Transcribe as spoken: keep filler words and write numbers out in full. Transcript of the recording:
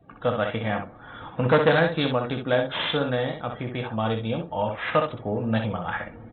कर रहे हैं। उनका कहना है कि मल्टीप्लेक्स ने अभी भी हमारे नियम और शर्त को नहीं माना है।